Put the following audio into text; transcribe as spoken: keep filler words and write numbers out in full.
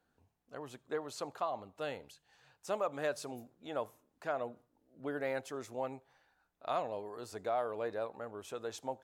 There was a, there was some common themes. Some of them had some, you know, kind of weird answers. One, I don't know, it was a guy or a lady, I don't remember, said they smoked